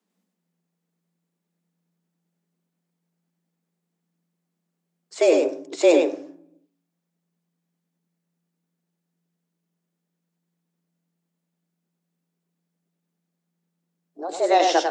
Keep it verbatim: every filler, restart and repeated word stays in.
Sì, sì. Non si riesce a